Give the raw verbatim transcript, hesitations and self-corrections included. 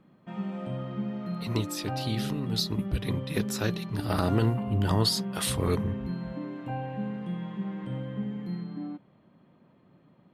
Initiativen müssen über den derzeitigen Rahmen hinaus erfolgen.